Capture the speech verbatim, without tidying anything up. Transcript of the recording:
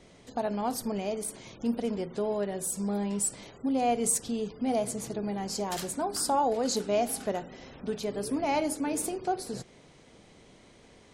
Para nós, mulheres empreendedoras, mães, mulheres que merecem ser homenageadas, não só hoje, véspera do Dia das Mulheres, mas em todos os dias.